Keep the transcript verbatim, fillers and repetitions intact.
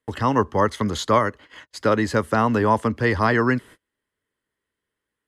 counterparts from the start. Studies have found they often pay higher in